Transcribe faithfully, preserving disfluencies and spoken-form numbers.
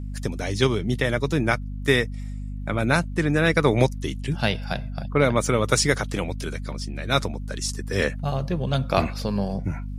くても大丈夫みたいなことになって、まあなってるんじゃないかと思っている。はいはいはい。これはまあそれは私が勝手に思ってるだけかもしれないなと思ったりしてて。ああ、でもなんか、その、うん